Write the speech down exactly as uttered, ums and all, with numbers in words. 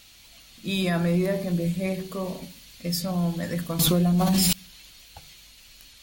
Y a medida que envejezco, eso me desconsuela más.